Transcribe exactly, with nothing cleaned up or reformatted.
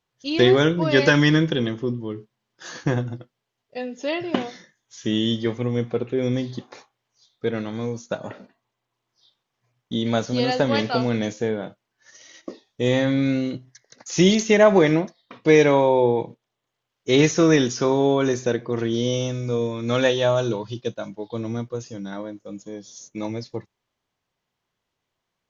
Y Da igual, yo después, también entrené fútbol. en serio, Sí, yo formé parte de un equipo, pero no me gustaba. Y más o y menos eras también como bueno. en esa edad. Em, sí, sí era bueno, pero eso del sol, estar corriendo, no le hallaba lógica tampoco, no me apasionaba, entonces no me esforzaba.